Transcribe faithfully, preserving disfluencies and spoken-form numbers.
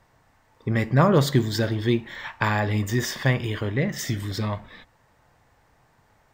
Et maintenant, lorsque vous arrivez à l'indice fin et relais, si vous en